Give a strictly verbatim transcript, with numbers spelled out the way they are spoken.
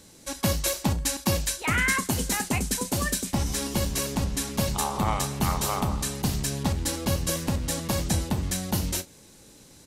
Ja, Finger weg vom Mund. Aha, aha.